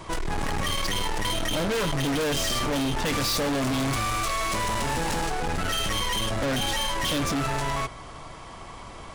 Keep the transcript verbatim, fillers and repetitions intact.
I will do this when you take a solo beam. Or Chansey.